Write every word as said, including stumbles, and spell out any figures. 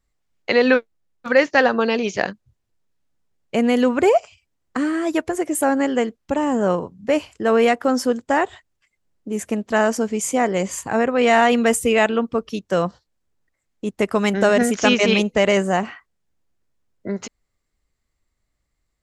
En el Louvre está la Mona Lisa. ¿En el Louvre? Ah, yo pensé que estaba en el del Prado. Ve, lo voy a consultar. Dice que entradas oficiales. A ver, voy a investigarlo un poquito y te comento a ver Ujú, si sí, también me sí. interesa.